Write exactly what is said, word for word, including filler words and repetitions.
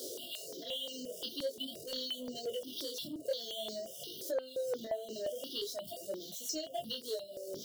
and it will be a notification pane, so your notification information. So share the video